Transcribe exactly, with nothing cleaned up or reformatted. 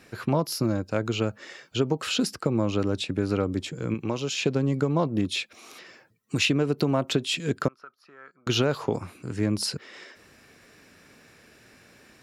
mocny, tak, że, że Bóg wszystko może dla ciebie zrobić. Możesz się do Niego modlić. Musimy wytłumaczyć koncepcję grzechu, więc